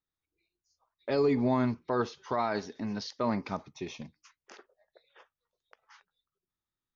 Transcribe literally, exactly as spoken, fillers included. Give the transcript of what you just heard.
Ellie won first prize in the spelling competition.